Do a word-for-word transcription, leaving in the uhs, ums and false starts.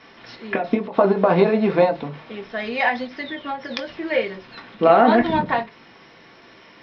Isso. Capim para fazer barreira de vento. Isso aí a gente sempre planta duas fileiras. Lá, quando né? uma tá